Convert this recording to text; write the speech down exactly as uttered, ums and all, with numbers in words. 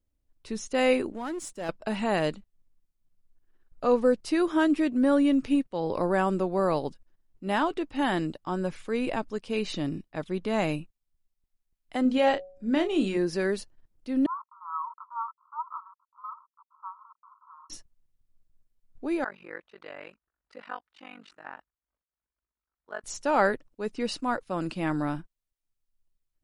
To stay one step ahead. Over two hundred million people around the world now depend on the free application every day. And yet, many users do not know about some of its most exciting features. We are here today to help change that. Let's start with your smartphone camera.